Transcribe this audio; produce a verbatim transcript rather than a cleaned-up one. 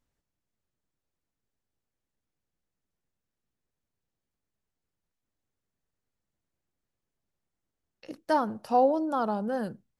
일단 더운 나라는